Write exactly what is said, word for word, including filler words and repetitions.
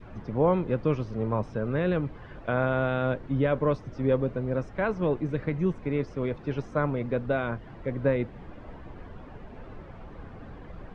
сетевом, я тоже занимался эн элем. Я просто тебе об этом не рассказывал и заходил, скорее всего, я в те же самые года, когда и